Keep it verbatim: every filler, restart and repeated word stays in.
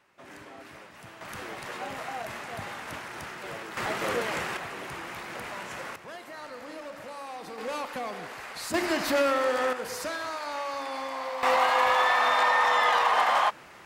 Break out a real applause and welcome Signature Sound.